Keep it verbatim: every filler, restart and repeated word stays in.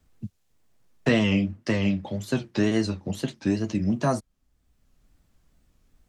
Tem, tem, com certeza, com certeza, tem muitas